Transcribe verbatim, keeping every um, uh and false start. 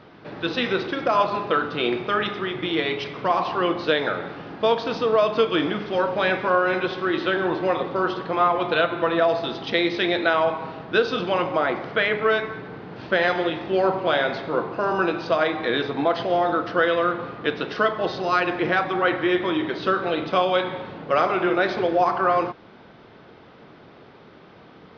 To see this two thousand thirteen thirty-three B H Crossroad Zinger. Folks, this is a relatively new floor plan for our industry. Zinger was one of the first to come out with it. Everybody else is chasing it now. This is one of my favorite family floor plans for a permanent site. It is a much longer trailer. It's a triple slide. If you have the right vehicle, you could certainly tow it. But I'm going to do a nice little walk around.